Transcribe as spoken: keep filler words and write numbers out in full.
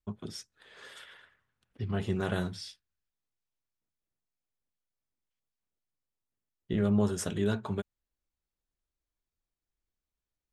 No, pues te imaginarás. Íbamos de salida a comer.